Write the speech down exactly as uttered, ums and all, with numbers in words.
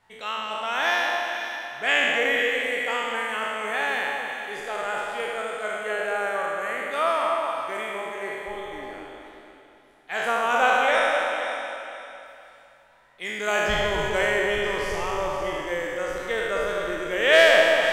काम होता है, बैंक गरीबी के काम नहीं आती है, इसका राष्ट्रीयकरण कर दिया जाए और बैंक गरीबों के लिए खोल दी जाए, ऐसा वादा किया। इंदिरा जी को गए भी तो सालों बीत गए, दशक के दशक बीत गए,